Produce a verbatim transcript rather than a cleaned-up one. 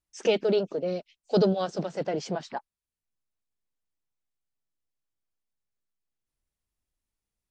スケートリンクで子供を遊ばせたりしました。